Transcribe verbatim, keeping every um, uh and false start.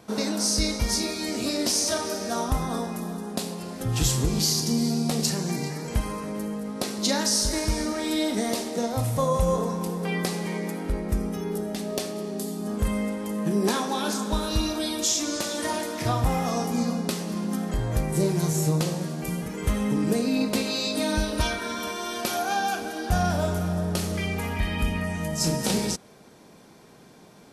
Been sitting here so long, just wasting time, just staring at the phone. And I was wondering, should I call you? Then I thought, well, maybe you're not alone. So please